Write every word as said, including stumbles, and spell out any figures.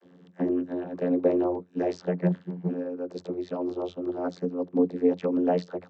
En uh, uiteindelijk ben je nou lijsttrekker. Uh, dat is toch iets anders dan een raadslid. Wat motiveert je om een lijsttrekker